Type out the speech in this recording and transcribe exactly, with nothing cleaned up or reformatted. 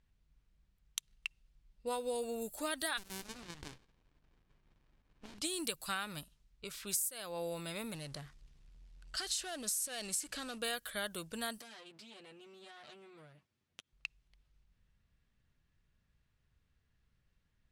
Wɔwɔ wukuo da din de Kwame efiri sɛ wɔwɔ mememene da. Ka kyerɛ no sɛ ne sika no bɛyɛ krado bena da a edi yɛ nanim ya anwumre.